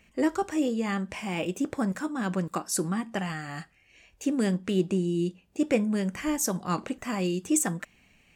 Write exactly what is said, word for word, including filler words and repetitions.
แล้วก็พยายามแผ่อิทธิพลเข้ามาบนเกาะสุมาตราที่เมืองปีดีที่เป็นเมืองท่าส่งออกพริกไทยที่สำคัญ